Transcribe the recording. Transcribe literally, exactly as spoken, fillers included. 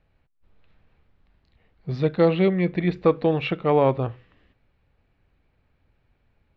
закажи мне триста тонн шоколада